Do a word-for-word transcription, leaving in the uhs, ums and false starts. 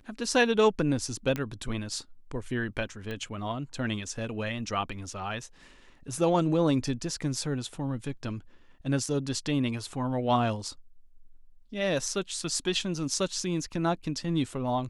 I've decided openness is better between us, Porfiri Petrovich went on, turning his head away and dropping his eyes, as though unwilling to disconcert his former victim, and as though disdaining his former wiles. Yes, such suspicions and such scenes cannot continue for long.